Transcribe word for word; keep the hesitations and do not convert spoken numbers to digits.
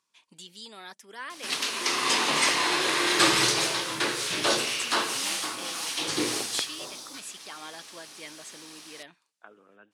di vino naturale. Come si chiama la tua azienda, se lo vuoi dire? Allora,